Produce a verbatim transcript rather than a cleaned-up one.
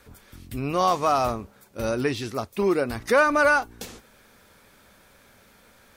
nova uh, legislatura na Câmara.